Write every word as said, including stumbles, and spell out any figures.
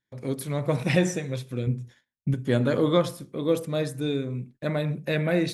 outros não acontecem, mas pronto, depende. Eu gosto, eu gosto mais de. É mais, é mais